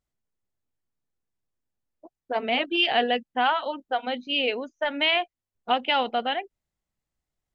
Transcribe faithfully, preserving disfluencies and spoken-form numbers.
समय भी अलग था। और समझिए उस समय अ, क्या होता था ना,